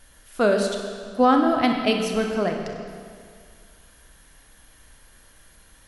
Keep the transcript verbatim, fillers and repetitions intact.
First, guano and eggs were collected.